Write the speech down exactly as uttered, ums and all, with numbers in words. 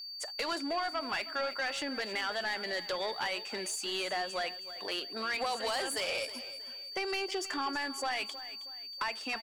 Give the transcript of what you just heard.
it was more of a microaggression, but now that I'm an adult, I can see it as like blatant racism. What was it? They made just comments like, I can't